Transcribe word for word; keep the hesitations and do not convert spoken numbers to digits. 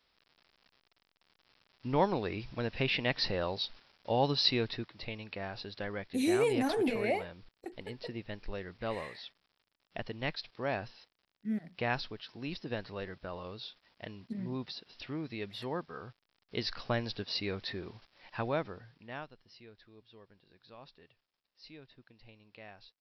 Normally, when the patient exhales, all the C O two containing gas is directed down the expiratory limb and into the ventilator bellows. At the next breath, mm. gas which leaves the ventilator bellows and mm. moves through the absorber is cleansed of C O two. However, now that the C O two absorbent is exhausted, C O two containing gas